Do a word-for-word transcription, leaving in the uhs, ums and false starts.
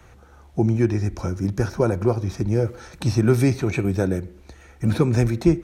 au milieu des épreuves. Il perçoit la gloire du Seigneur qui s'est levée sur Jérusalem. Et nous sommes invités